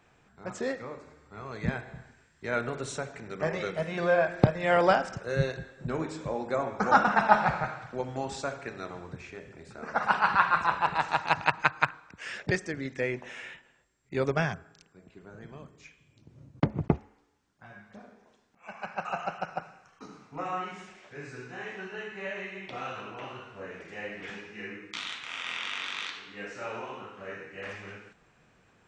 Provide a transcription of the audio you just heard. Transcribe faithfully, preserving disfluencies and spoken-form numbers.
Oh, that's it. God. Oh, yeah. Yeah, another second. Another. Any any, uh, any air left? Uh, no, it's all gone. One, one more second and I want to shit myself. Mister Retain, you're the man. Thank you very much. Life is the name of the game. I don't want to play the game with you. Yes, I want to play the game with you.